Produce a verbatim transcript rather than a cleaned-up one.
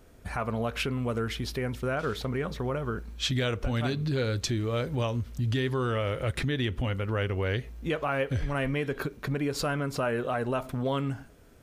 have an election, whether she stands for that or somebody else or whatever. She got appointed uh, to, uh, well, you gave her a, a committee appointment right away. Yep. I When I made the co- committee assignments, I, I left one